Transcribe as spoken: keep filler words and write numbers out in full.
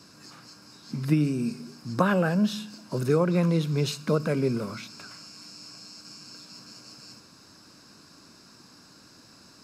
the balance of the organism is totally lost.